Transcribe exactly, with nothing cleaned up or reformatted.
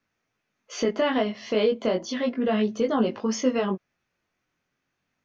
Cet arrêt fait état d'irrégularités dans les procès-verbaux.